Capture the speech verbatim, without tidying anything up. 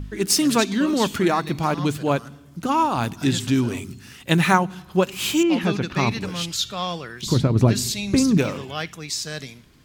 It seems like you're more preoccupied with what God is doing and how what He has accomplished. Among scholars, of course, I was like, this seems bingo. To be the likely setting